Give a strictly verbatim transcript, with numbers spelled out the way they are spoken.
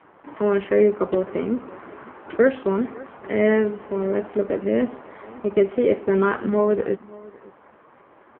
I want to show you a couple of things. First one is, well, let's look at this. You can see if the mode is